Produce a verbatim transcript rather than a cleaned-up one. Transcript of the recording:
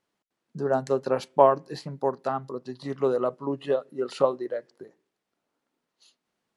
Durant el transport és important protegir-lo de la pluja i el sol directe.